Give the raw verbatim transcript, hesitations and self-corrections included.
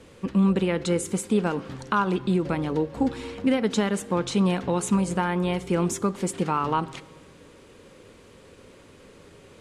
Umbria Jazz Festival, ali i u Banja Luku, gde večeras počinje osmo izdanje filmskog festivala